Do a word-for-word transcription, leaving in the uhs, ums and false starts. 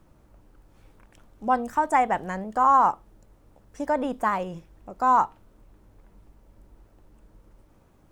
บอลเข้าใจแบบนั้นก็พี่ก็ดีใจแล้วก็